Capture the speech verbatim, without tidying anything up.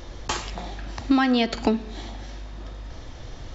монетку